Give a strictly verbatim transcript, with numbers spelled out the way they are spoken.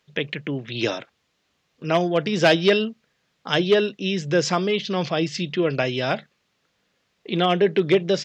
respect to V R. Now what is I L? I L is the summation of I C two and I R. In order to get the